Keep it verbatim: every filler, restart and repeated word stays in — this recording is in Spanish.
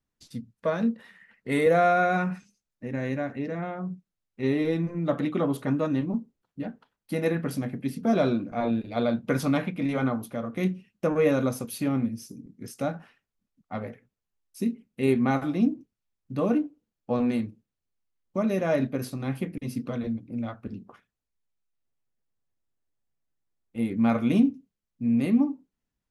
principal era, era, era, era en la película Buscando a Nemo, ¿ya? ¿Quién era el personaje principal? Al, al, al, al personaje que le iban a buscar, ¿ok? Te voy a dar las opciones. Está, a ver, ¿sí? Eh, Marlin, Dory o Nemo. ¿Cuál era el personaje principal en, en la película? Eh, ¿Marlin, Nemo